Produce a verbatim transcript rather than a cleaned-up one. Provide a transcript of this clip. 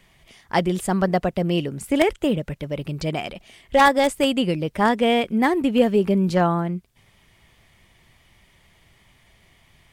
அதில் சம்பந்தப்பட்ட மேலும் சிலர் தேடப்பட்டு வருகின்றனர். ராகா செய்திகளுக்காக நான் திவ்யா வேகன் ஜான்.